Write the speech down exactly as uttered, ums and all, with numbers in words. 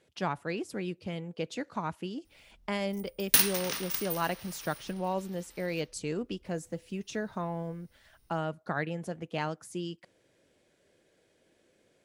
Joffrey's, where you can get your coffee. And if you'll you'll see a lot of construction walls in this area too, because the future home of Guardians of the Galaxy